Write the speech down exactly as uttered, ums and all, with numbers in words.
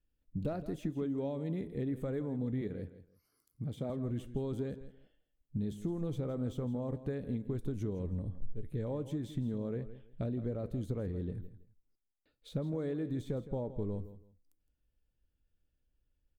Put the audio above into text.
dateci quegli uomini e li faremo morire. Ma Saulo rispose: nessuno sarà messo a morte in questo giorno, perché oggi il Signore ha liberato Israele. Samuele disse al popolo: